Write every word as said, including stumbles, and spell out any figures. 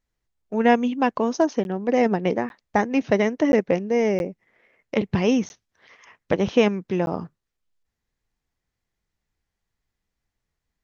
Una misma cosa se nombra de maneras tan diferentes depende del país. Por ejemplo,